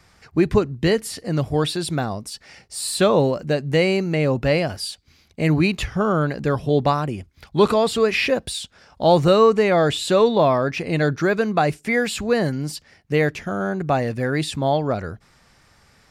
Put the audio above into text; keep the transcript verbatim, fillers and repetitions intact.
We put bits in the horses' mouths so that they may obey us, and we turn their whole body. Look also at ships. Although they are so large and are driven by fierce winds, they are turned by a very small rudder,